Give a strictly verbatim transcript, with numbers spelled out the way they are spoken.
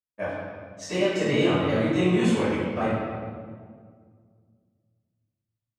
Stay up to date on everything newsworthy by